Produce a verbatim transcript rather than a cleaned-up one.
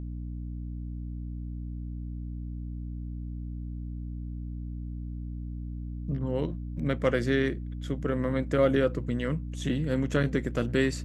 No, me parece supremamente válida tu opinión. Sí, hay mucha gente que tal vez